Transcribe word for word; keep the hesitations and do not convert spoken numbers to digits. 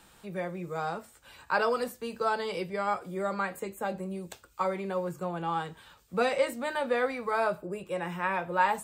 very rough. I don't want to speak on it. If you're you're on my TikTok, then you already know what's going on. But it's been a very rough week and a half. Last